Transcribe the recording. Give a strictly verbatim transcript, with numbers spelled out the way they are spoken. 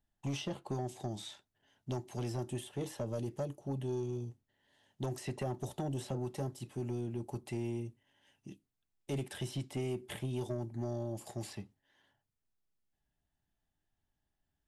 plus cher qu'en France. Donc pour les industriels, ça valait pas le coup de... Donc c'était important de saboter un petit peu le, le côté électricité, prix, rendement français.